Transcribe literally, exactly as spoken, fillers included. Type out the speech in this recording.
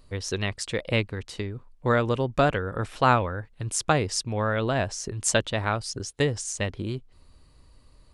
There's an extra egg or two, or a little butter or flour and spice more or less in such a house as this, said he.